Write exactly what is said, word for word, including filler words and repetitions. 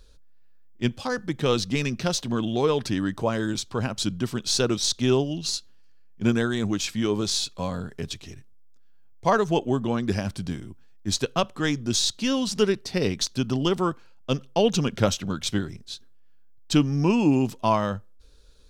in part because gaining customer loyalty requires perhaps a different set of skills in an area in which few of us are educated. Part of what we're going to have to do is to upgrade the skills that it takes to deliver an ultimate customer experience, to move our